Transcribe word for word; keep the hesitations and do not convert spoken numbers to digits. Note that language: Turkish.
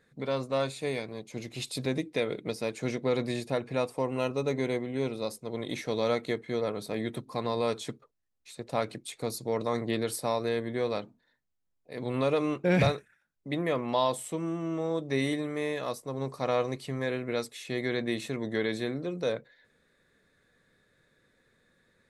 Biraz daha şey, yani çocuk işçi dedik de mesela çocukları dijital platformlarda da görebiliyoruz aslında, bunu iş olarak yapıyorlar. Mesela YouTube kanalı açıp işte takipçi kasıp oradan gelir sağlayabiliyorlar. E bunların Eh, ben bilmiyorum, masum mu değil mi, aslında bunun kararını kim verir biraz kişiye göre değişir, bu görecelidir de